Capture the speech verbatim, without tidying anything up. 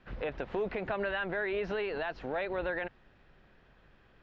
If the food can come to them very easily, that's right where they're going to